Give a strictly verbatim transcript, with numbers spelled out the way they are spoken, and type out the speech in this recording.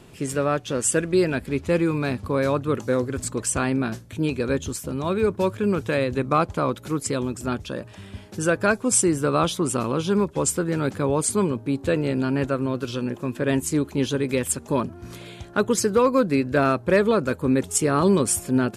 izdavača Srbije na kriterijume koje je Odbor Beogradskog sajma knjiga već ustanovio, pokrenuta je debata od krucijalnog značaja. Za kakvo se izdavaštvo zalažemo postavljeno je kao osnovno pitanje na nedavno održanoj konferenciji u knjižari Geca Kon. Ako se dogodi da prevlada komercijalnost nad